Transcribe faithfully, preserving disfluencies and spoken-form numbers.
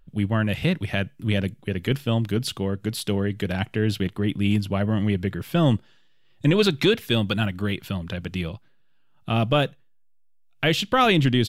we weren't a hit. We had we had a we had a good film, good score, good story, good actors. We had great leads. Why weren't we a bigger film? And it was a good film, but not a great film type of deal. Uh, but I should probably introduce